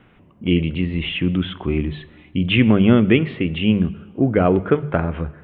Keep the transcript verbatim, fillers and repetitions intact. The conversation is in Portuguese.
Ele desistiu dos coelhos, e de manhã bem cedinho o galo cantava,